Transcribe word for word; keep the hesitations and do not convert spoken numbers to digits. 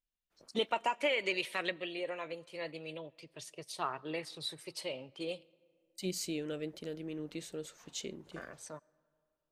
Le patate devi farle bollire una ventina di minuti per schiacciarle, sono sufficienti? Sì, sì, una ventina di minuti sono sufficienti. Ah, insomma.